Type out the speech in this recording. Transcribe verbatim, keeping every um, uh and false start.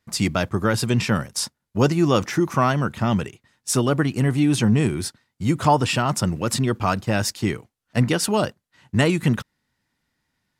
To you by Progressive Insurance. Whether you love true crime or comedy, celebrity interviews or news, you call the shots on what's in your podcast queue. And guess what? Now you can